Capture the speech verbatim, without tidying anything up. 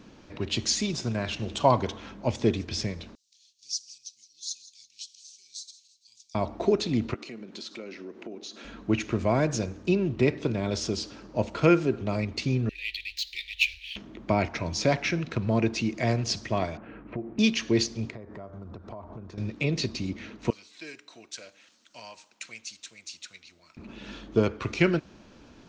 which exceeds the national target of thirty percent. Our quarterly procurement disclosure reports, which provides an in-depth analysis of COVID nineteen related expenditure by transaction, commodity and supplier for each Western Cape Government department and entity for the third quarter of twenty twenty to twenty-one. The procurement